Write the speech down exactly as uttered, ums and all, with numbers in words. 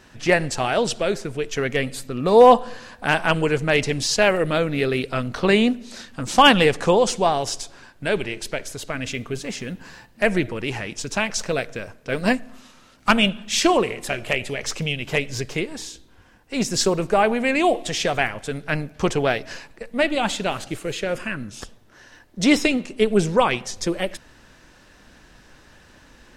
Gentiles, both of which are against the law, uh, and would have made him ceremonially unclean. And finally, of course, whilst nobody expects the Spanish Inquisition, everybody hates a tax collector, don't they? I mean, surely it's okay to excommunicate Zacchaeus. He's the sort of guy we really ought to shove out and, and put away. Maybe I should ask you for a show of hands. Do you think it was right to ex...